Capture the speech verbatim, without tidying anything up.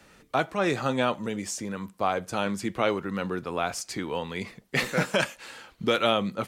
I've probably hung out, maybe seen him five times. He probably would remember the last two only. Okay. But um, a,